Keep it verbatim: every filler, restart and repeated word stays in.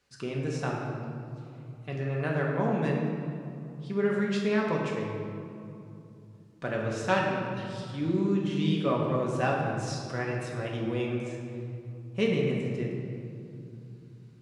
gained the sun, and in another moment he would have reached the apple tree. But of a sudden, a huge eagle rose up and spread its mighty wings, hitting as it did